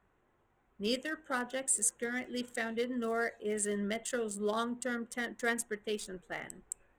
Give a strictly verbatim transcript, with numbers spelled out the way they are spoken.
Neither project is currently funded nor is in Metro's long-term transportation plan.